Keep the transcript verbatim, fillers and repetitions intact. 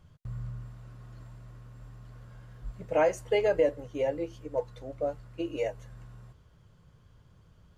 Die Preisträger werden jährlich im Oktober geehrt.